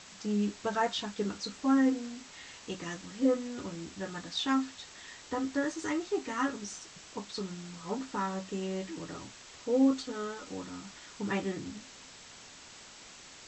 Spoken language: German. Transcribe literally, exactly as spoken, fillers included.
die Bereitschaft, jemand zu folgen, egal wohin, und wenn man das schafft, dann, dann ist es eigentlich egal, ob es um Raumfahrer geht oder um Boote oder um einen